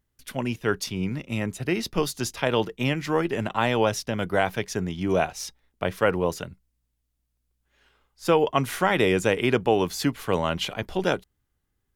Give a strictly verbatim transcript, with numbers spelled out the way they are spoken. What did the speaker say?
twenty thirteen, and today's post is titled Android and iOS Demographics in the U S by Fred Wilson. So on Friday, as I ate a bowl of soup for lunch, I pulled out